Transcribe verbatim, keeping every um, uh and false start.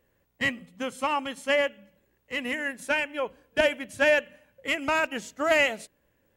And the psalmist said, in here in Samuel, David said, in my distress,